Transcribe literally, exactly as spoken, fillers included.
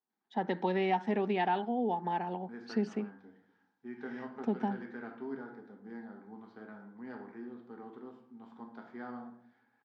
O sea, te puede hacer odiar algo o amar algo. Sí, sí, Exactamente. Y tenía profesores de total. literatura que también algunos eran muy aburridos, pero otros nos contagiaban